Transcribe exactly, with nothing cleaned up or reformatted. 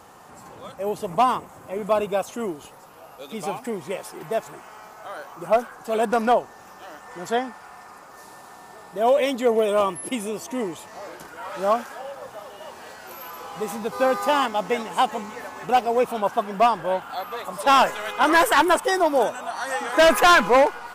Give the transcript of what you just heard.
What? It was some bomb. Everybody got screws. Piece of screws, yes, definitely. All right. You heard? So let them know. All right. You know what I'm saying? They're all injured with um, pieces of screws. Right. You know? This is the third time I've been half a block away from a fucking bomb, bro. I'm tired. I'm not, I'm not scared no more. No, no, no. I hear you. Third time, bro.